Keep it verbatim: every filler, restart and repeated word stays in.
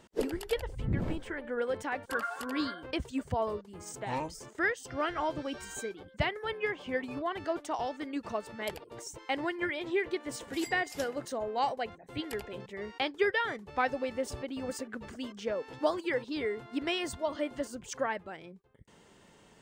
You can get a finger painter and gorilla tag for free if you follow these steps. First, run all the way to city. Then when you're here, you want to go to all the new cosmetics. And when you're in here, get this free badge that looks a lot like the finger painter. And you're done. By the way, this video was a complete joke. While you're here, you may as well hit the subscribe button.